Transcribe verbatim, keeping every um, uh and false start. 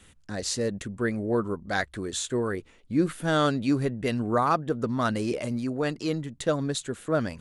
I said to bring Wardrop back to his story. "You found you had been robbed of the money, and you went in to tell Mister Fleming."